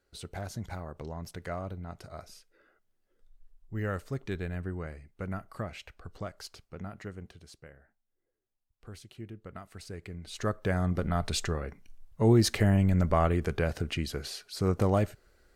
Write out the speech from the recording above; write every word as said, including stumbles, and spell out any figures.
Surpassing power belongs to God and not to us. We are afflicted in every way, but not crushed, perplexed, but not driven to despair, persecuted, but not forsaken, struck down, but not destroyed, always carrying in the body the death of Jesus, so that the life